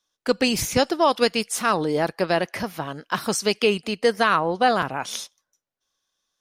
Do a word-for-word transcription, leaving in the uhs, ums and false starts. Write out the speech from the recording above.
Gobeithio dy fod wedi talu ar gyfer y cyfan achos fe gei di dy ddal fel arall.